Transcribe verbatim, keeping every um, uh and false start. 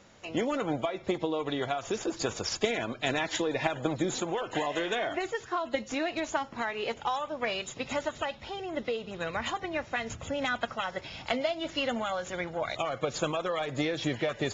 You want to invite people over to your house. This is just a scam, and actually to have them do some work while they're there. This is called the do-it-yourself party. It's all the rage because it's like painting the baby room or helping your friends clean out the closet, and then you feed them well as a reward. All right, but some other ideas. You've got this